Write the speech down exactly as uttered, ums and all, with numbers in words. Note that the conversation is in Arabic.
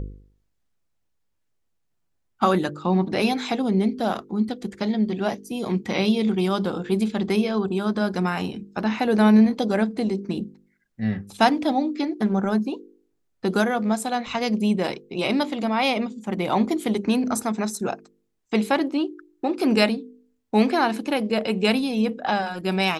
هقول لك، هو مبدئيا حلو ان انت وانت بتتكلم دلوقتي قمت قايل رياضه اوريدي فرديه ورياضه جماعيه، فده حلو، ده معناه ان انت جربت الاتنين. امم. فانت ممكن المره دي تجرب مثلا حاجه جديده، يا اما في الجماعيه يا اما في الفرديه، او ممكن في الاتنين اصلا في نفس الوقت. في الفردي ممكن جري، وممكن على فكره الج- الجري يبقى جماعي.